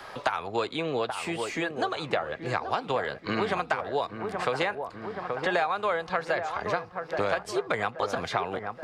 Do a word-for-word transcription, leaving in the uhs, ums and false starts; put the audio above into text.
打不过英俄区区那么一点人，两万多人，为什么打不过？首先，这两万多人他是在船上，他基本上不怎么上路。